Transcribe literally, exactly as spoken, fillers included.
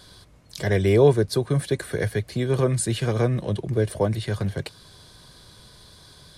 Galileo wird zukünftig für effektiveren, sichereren und umweltfreundlicheren Verkehr